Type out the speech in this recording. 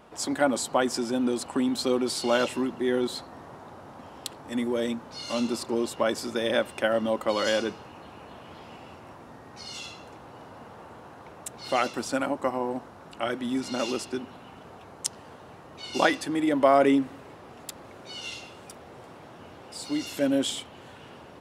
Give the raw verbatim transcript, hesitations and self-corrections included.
some kind of spices in those cream sodas slash root beers. Anyway, undisclosed spices. They have caramel color added. five percent alcohol. I B Us not listed. Light to medium body. Sweet finish.